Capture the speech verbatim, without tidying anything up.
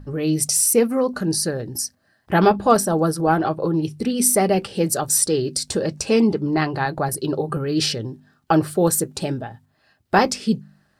raised several concerns. Ramaphosa was one of only three SADC heads of state to attend Mnangagwa's inauguration on the fourth of September, but he